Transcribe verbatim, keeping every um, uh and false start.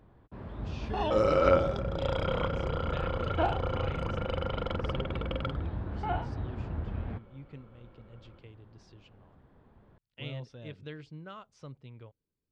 You can make an educated decision on. And if there's not something going